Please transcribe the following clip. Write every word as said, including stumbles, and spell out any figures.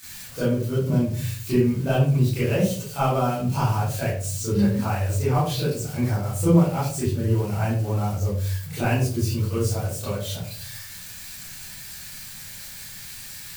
Damit wird man dem Land nicht gerecht, aber ein paar Hard Facts zur Türkei. Also die Hauptstadt ist Ankara, fünfundachtzig Millionen Einwohner, also ein kleines bisschen größer als Deutschland.